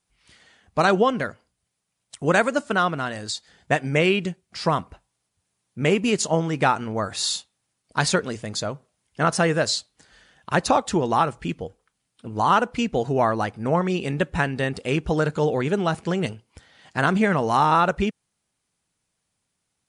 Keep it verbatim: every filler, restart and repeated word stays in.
But I wonder, whatever the phenomenon is that made Trump, maybe it's only gotten worse. I certainly think so. And I'll tell you this. I talk to a lot of people, a lot of people who are like normie, independent, apolitical, or even left-leaning. And I'm hearing a lot of people